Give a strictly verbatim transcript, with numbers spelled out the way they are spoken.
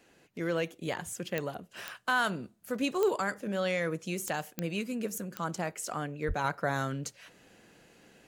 You were like, yes, which I love. Um, for people who aren't familiar with you, Steph, maybe you can give some context on your background.